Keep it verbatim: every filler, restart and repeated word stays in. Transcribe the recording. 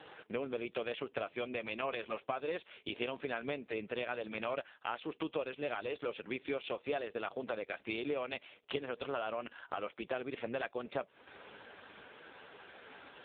de un delito de sustracción de menores. Los padres hicieron finalmente entrega del menor a sus tutores legales, los servicios sociales de la Junta de Castilla y León, quienes lo trasladaron al Hospital Virgen de la Concha